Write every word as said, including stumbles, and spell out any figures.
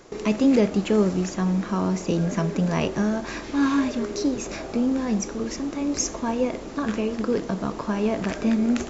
I think the teacher will be somehow saying something like uh !wah! your kid is doing well in school sometimes quiet not very good about quiet but then